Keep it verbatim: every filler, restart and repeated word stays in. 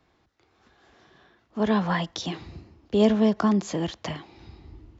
воровайки первые концерты